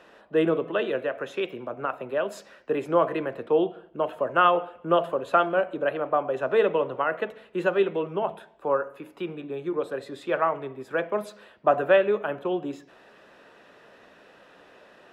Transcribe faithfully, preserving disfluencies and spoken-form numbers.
They know the player, they appreciate him, but nothing else. There is no agreement at all, not for now, not for the summer. Ibrahima Bamba is available on the market. He's available not for fifteen million euros as you see around in these reports, but the value, I'm told, is